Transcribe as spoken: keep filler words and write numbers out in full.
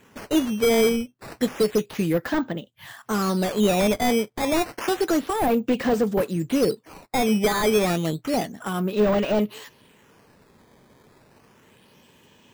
is very specific to your company. Um, you know, and, and, and that's perfectly fine because of what you do and why you're on LinkedIn. Um, you know, and, and